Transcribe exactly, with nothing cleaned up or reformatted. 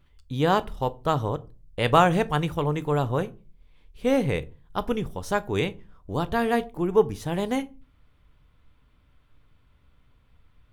ইয়াত সপ্তাহত এবাৰহে পানী সলনি কৰা হয়, সেয়েহে আপুনি সঁচাকৈয়ে ৱাটাৰ ৰাইড কৰিব বিচাৰেনে?